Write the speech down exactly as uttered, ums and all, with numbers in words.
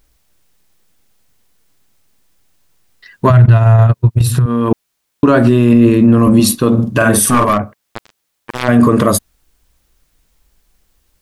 Guarda, ho visto una che non ho visto da nessuna parte, in contrasto